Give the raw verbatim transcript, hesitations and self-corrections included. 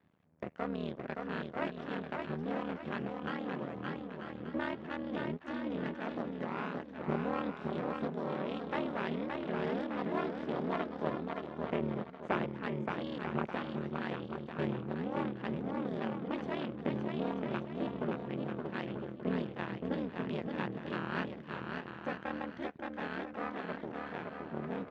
แต่ก็มีแต่ก็มีอ้อยเขียวอ้อยมะม่วงพันธุ์ไอ้นายพันธุ์เหลียงจี้นะคะบอกว่ามะม่วงเขียวเสวยไต้หวันหรือมะม่วงเขียวมรกตเป็นสายพันธุ์ที่มาจากเมืองไทยเป็นมะม่วงพันธุ์เมืองไม่ใช่เป็นมะม่วงหลักที่ปลูกในเมืองไทยมีการขึ้นทะเบียนการค้าจากการบันทึกนะคะก็ระบุค่ะมะม่วง